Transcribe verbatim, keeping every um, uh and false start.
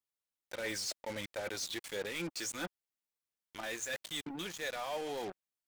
traz comentários diferentes, né? Mas é que, no geral,